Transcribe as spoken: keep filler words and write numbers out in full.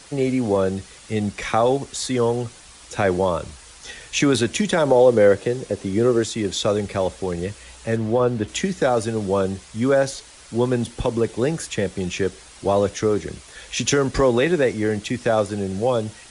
eighty-one in Kaohsiung, Taiwan. She was a two-time All-American at the University of Southern California and won the two thousand one U S Women's Public Links Championship while a Trojan. She turned pro later that year in two thousand one